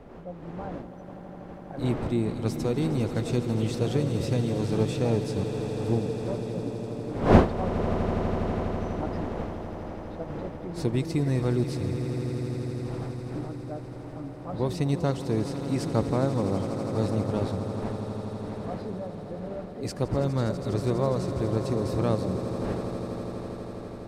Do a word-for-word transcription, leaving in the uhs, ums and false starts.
И при растворении, окончательном уничтожении, все они возвращаются в ум. Субъективной эволюции. Вовсе не так, что из ископаемого возник разум. Ископаемое развивалось и превратилось в разум.